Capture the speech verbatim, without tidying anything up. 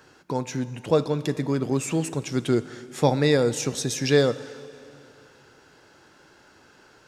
Quand tu, trois grandes catégories de ressources quand tu veux te former euh, sur ces sujets. euh,